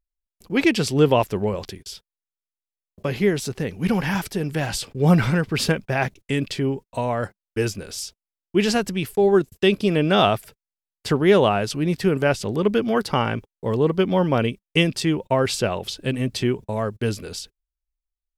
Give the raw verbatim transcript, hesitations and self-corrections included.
We could just live off the royalties. But here's the thing. We don't have to invest one hundred percent back into our business. We just have to be forward thinking enough to realize we need to invest a little bit more time or a little bit more money into ourselves and into our business.